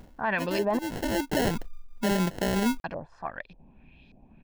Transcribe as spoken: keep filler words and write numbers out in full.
I don't believe any. Adore, sorry.